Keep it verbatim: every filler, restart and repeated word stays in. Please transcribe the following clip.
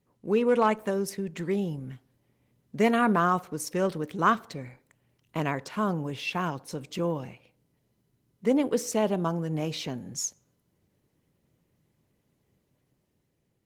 We were like those who dream. Then our mouth was filled with laughter, and our tongue with shouts of joy. Then it was said among the nations,